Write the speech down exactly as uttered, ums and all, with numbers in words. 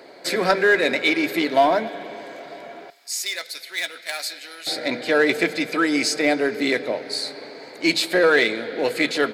two hundred eighty feet long, seat up to three hundred passengers, and carry fifty-three standard vehicles. Each ferry will feature